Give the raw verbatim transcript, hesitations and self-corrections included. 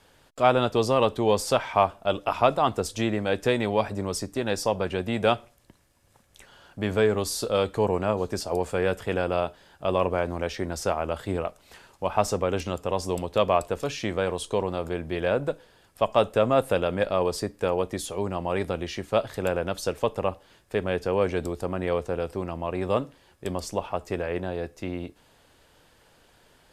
أعلنت وزارة الصحة الأحد عن تسجيل مئتين وواحد وستين إصابة جديدة بفيروس كورونا وتسع وفيات خلال الأربع والعشرين ساعة الأخيرة. وحسب لجنة رصد ومتابعة تفشي فيروس كورونا في البلاد فقد تماثل مئة وستة وتسعين مريضا للشفاء خلال نفس الفترة، فيما يتواجد ثمانية وثلاثين مريضا بمصلحة العناية